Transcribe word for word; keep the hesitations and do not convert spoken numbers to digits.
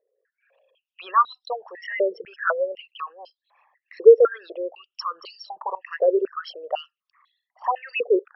미남합동 군사 연습이 강행될 경우 북에서는 이를 곧 전쟁 선포로 받아들일 것입니다. 상륙이 곧